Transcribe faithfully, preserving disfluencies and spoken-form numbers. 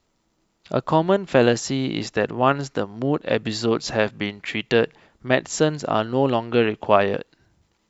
a common fallacy is that once the mood episodes have been treated medicines are no longer required